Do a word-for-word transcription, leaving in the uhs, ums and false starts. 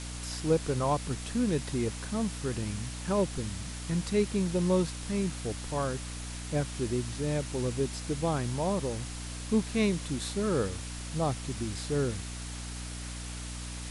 slip an opportunity of comforting, helping, and taking the most painful part, after the example of its divine model, who came to serve, not to be served.